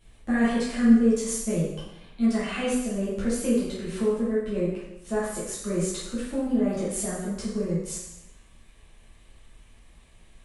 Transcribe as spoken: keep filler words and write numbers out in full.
But I had come there to speak, and I hastily proceeded before the rebuke thus expressed could formulate itself into words.